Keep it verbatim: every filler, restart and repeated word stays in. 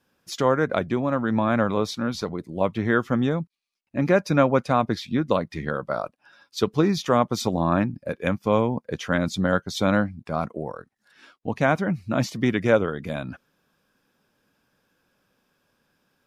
started, I do want to remind our listeners that we'd love to hear from you and get to know what topics you'd like to hear about. So please drop us a line at info at transamericacenter dot org. Well, Catherine, nice to be together again.